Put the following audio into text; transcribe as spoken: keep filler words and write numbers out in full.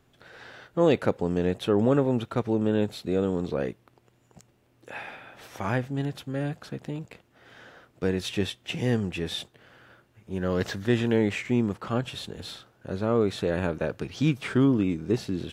only a couple of minutes, or one of them's a couple of minutes, the other one's like five minutes max, I think. But it's just Jim, just, you know, it's a visionary stream of consciousness. As I always say, I have that, but he truly, this is